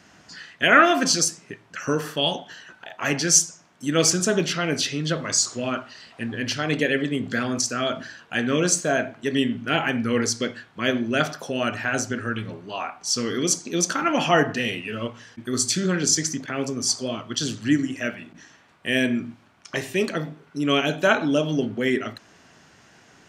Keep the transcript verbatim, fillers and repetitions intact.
And I don't know if it's just her fault. I just, you know, since I've been trying to change up my squat and, and trying to get everything balanced out, I noticed that, I mean, not I've noticed, but my left quad has been hurting a lot. So it was, it was kind of a hard day, you know. It was two hundred sixty pounds on the squat, which is really heavy. And I think, I've, you know, at that level of weight, I've